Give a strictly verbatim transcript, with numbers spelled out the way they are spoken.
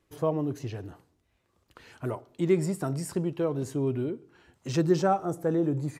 transforme en oxygène. Alors, il existe un distributeur de C O deux. J'ai déjà installé le diffuseur